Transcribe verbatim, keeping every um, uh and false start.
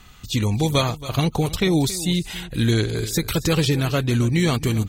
Chilombo va rencontrer aussi le secrétaire général de l'ONU, Antonio